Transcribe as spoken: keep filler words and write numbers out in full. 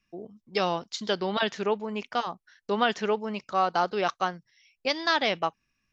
오, 야, 진짜 너 말 들어보니까, 너 말 들어보니까 나도 약간 옛날에 막